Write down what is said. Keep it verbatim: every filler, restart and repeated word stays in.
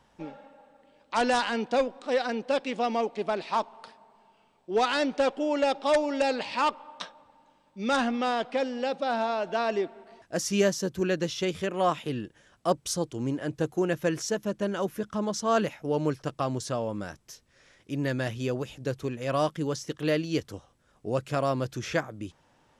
على أن تقف موقف الحق وأن تقول قول الحق مهما كلفها ذلك. السياسة لدى الشيخ الراحل أبسط من أن تكون فلسفة أو فقه مصالح وملتقى مساومات، إنما هي وحدة العراق واستقلاليته وكرامة شعبه.